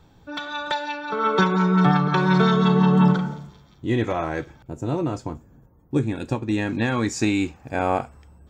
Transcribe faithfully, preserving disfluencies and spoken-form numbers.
Univibe. That's another nice one. Looking at the top of the amp now, we see our